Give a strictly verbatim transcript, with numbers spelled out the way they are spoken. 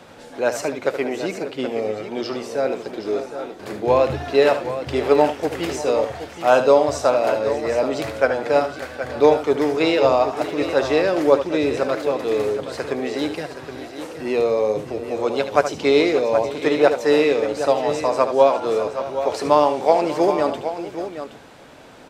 La salle du Café Musique, qui est une, une jolie salle faite de, de bois, de pierre, qui est vraiment propice à la danse à la, et à la musique flamenca. Donc d'ouvrir à, à tous les stagiaires ou à tous les amateurs de, de cette musique et, euh, pour, pour venir pratiquer euh, en toute liberté, euh, sans, sans avoir de, forcément un grand niveau, mais en tout,